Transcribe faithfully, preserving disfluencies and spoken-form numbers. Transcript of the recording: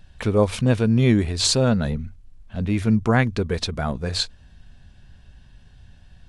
Kladov never knew his surname, and even bragged a bit about this.